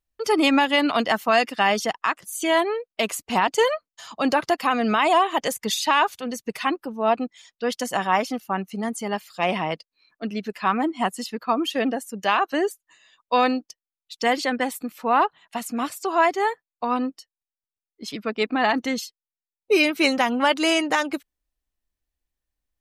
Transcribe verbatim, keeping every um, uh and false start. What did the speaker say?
Unternehmerin und erfolgreiche Aktienexpertin. Und Doktor Carmen Meyer hat es geschafft und ist bekannt geworden durch das Erreichen von finanzieller Freiheit. Und liebe Carmen, herzlich willkommen, schön, dass du da bist. Und stell dich am besten vor, was machst du heute? Und ich übergebe mal an dich. Vielen, vielen Dank, Madeleine. Danke